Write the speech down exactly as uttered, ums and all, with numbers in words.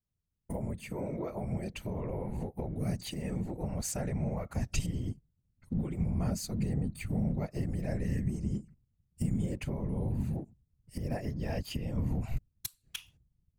Omucungwa omwetooloovu ogwa kyenvu omusalemu wakati guli mu maaso g'emicungwa emirala ebiri emyetooloovu era egya kyenvu.